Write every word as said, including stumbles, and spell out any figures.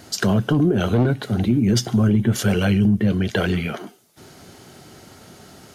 Das Datum erinnert an die erstmalige Verleihung der Medaille.